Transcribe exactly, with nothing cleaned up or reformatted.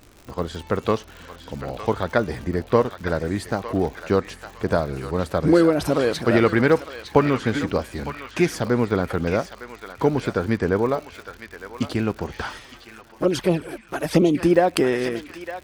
mejores expertos, como Jorge Alcalde, director de la revista Quo. George, ¿qué tal? Buenas tardes. Muy buenas tardes. Oye, lo primero, ponnos en situación. ¿Qué sabemos de la enfermedad? ¿Cómo se transmite el ébola? ¿Y quién lo porta? Bueno, es que parece mentira que